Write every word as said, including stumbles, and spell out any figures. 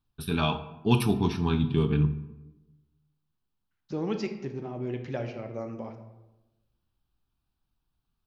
Mesela o çok hoşuma gidiyor benim. Canımı çektirdin abi böyle plajlardan bah.